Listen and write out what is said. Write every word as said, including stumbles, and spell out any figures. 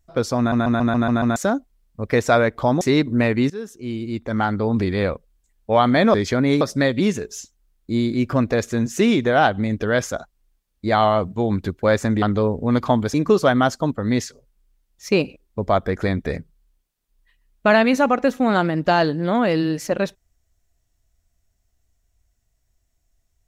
persona una, una, una, una, una, ok, sabe cómo, sí, me avisas y, y te mando un video. O a menos y me avisas y, y contesten, sí, de verdad, me interesa. Y ahora, boom, tú puedes enviando una conversación. Incluso hay más compromiso. Sí. Por parte del cliente. Para mí esa parte es fundamental, ¿no? El ser responsable